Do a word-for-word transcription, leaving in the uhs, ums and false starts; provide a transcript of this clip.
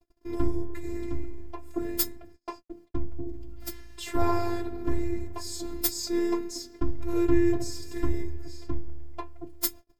Look at your face. Try to make some sense, but it stinks.